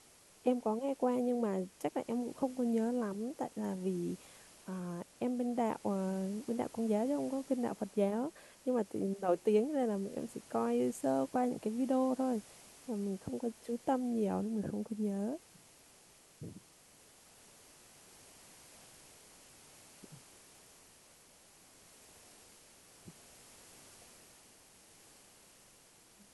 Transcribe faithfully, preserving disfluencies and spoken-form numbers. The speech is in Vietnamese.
Em có nghe qua nhưng mà chắc là em cũng không có nhớ lắm, tại là vì à, em bên đạo à, bên đạo Công giáo chứ không có bên đạo Phật giáo. Nhưng mà thì nổi tiếng nên là em chỉ coi sơ qua những cái video thôi, mà mình không có chú tâm nhiều nên mình không có nhớ.